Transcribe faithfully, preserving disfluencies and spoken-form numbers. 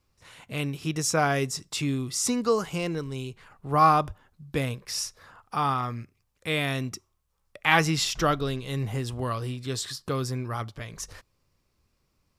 and he decides to single-handedly rob banks. Um, and as he's struggling in his world, he just goes and robs banks.